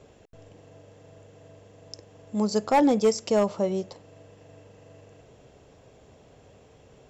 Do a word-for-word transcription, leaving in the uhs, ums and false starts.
музыкальный детский алфавит